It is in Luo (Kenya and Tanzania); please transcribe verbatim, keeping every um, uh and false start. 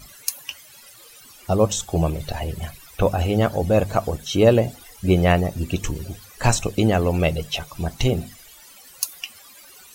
Alot skuma mit ahinya, to ahinya ober ka ochiele gi nyanya gi kitungu, kasto inyalo mede chak matin.